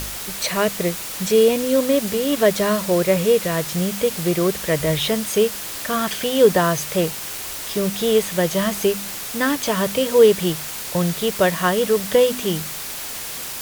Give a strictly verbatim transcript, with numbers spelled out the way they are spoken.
छात्र जे N you में बेवजह हो रहे राजनीतिक विरोध प्रदर्शन से काफी उदास थे, क्योंकि इस वजह से ना चाहते हुए भी उनकी पढ़ाई रुक गई थी।